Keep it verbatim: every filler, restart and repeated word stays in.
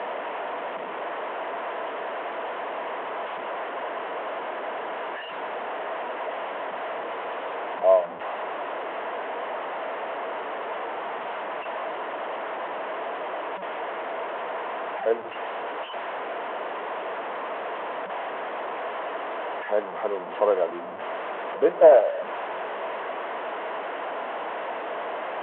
اه حلو حلو حلو نتفرج عليه. طب انت